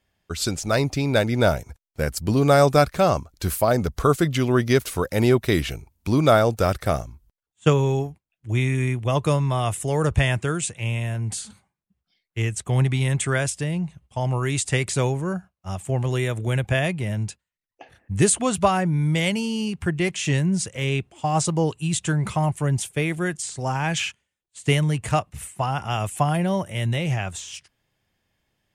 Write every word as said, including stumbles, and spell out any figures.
since nineteen ninety-nine. That's Blue Nile dot com to find the perfect jewelry gift for any occasion. Blue Nile dot com. So we welcome uh, Florida Panthers, and it's going to be interesting. Paul Maurice takes over, uh, formerly of Winnipeg, and this was by many predictions a possible Eastern Conference favorite slash Stanley Cup fi- uh, final, and they have